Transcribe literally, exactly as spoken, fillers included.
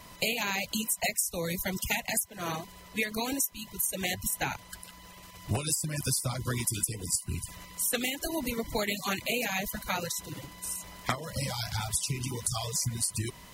A I Eats X story from Kat Espinal, we are going to speak with Samantha Stock. What is Samantha Stock bringing to the table this week? Samantha will be reporting on A I for college students. How are A I apps changing what college students do?